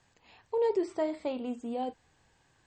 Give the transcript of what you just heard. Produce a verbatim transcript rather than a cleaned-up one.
اونا دوستای خیلی زیاد